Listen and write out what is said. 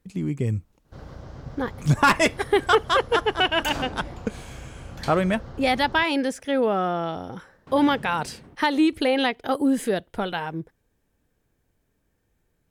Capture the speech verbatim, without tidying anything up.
mit liv igen. Nej. Nej. Har du en mere? Ja, der er bare en, der skriver, oh my god, har lige planlagt og udført polterappen.